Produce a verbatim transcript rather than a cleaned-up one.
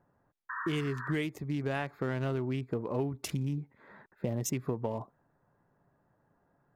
It is great to be back for another week of O T Fantasy Football.